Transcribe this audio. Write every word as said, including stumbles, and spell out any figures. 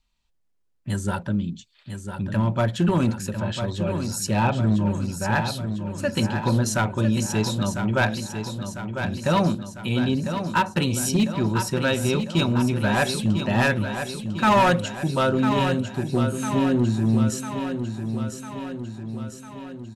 Exatamente. Exatamente. Então, a partir do momento que você então, fecha os olhos e se abre um novo universo, você tem que começar a conhecer esse novo universo. Então, ele, a princípio, você vai ver o que é um universo interno caótico, barulhento, confuso,